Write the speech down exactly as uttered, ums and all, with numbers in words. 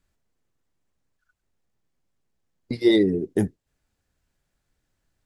Yeah, and